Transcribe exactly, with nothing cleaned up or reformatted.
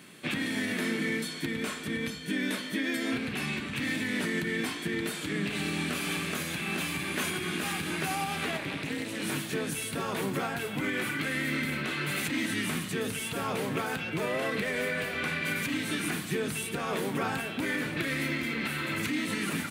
Just alright with me. Jesus is just alright, oh yeah. Jesus is just alright with me.